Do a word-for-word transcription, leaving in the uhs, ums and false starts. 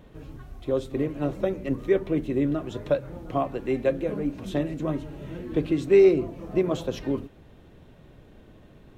to us to them, and I think in fair play to them, that was a pit part that they did get right percentage wise, because they they must have scored